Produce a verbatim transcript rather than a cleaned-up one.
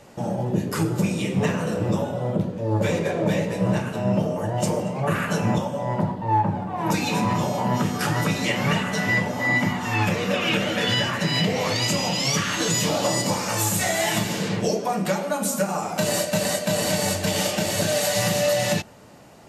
그 위에 나는 너 baby baby 나는 뭘 좀 아는 너 뛰는 너 그 위에 나는 너 baby baby 나는 뭘 좀 아는 너 What I say 오빤 강남스타일